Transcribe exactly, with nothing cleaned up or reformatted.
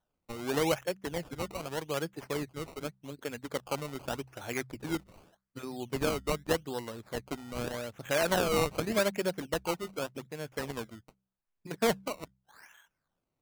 ولو احتجت ناس نوت انا برضه عرفت شويه نوت وناس ممكن اديك ارقامهم يساعدوك في حاجات كتير، وبجد ده بجد والله. لكن فانا خلينا انا كده في الباك اوفيس وهتلاقينا تلاقيني موجود.